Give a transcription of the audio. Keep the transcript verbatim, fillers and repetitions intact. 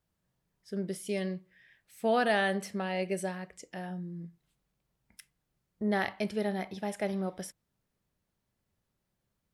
so ein bisschen fordernd mal gesagt, ähm, na, entweder, na, ich weiß gar nicht mehr, ob es